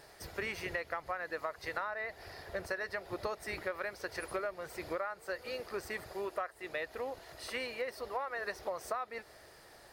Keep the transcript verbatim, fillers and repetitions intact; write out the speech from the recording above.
sprijine campania de vaccinare. Înțelegem cu toții că vrem să circulăm în siguranță, inclusiv cu taximetru, și ei sunt oameni responsabili.